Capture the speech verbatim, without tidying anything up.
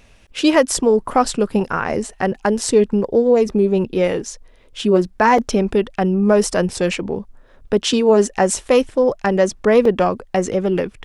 She had small cross-looking eyes and uncertain, always moving ears. She was bad-tempered and most unsociable, but she was as faithful and as brave a dog as ever lived.